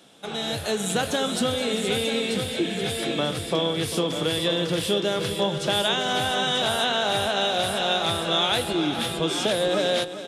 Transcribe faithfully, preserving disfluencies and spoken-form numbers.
عزتم تویی، من پای سفره تو شدم محترم. علی حسین